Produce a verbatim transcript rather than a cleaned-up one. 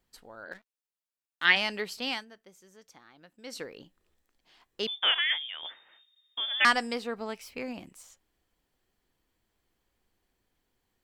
were, I understand that this is a time of misery. A not a miserable experience.